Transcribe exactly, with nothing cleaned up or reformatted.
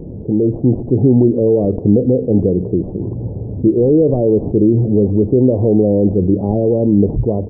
to nations to whom we owe our commitment and dedication. The area of Iowa City was within the homelands of the Iowa, Meskwaki,